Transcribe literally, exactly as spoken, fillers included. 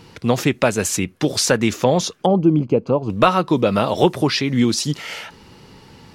n'en fait pas assez pour sa défense. En deux mille quatorze, Barack Obama reprochait lui aussi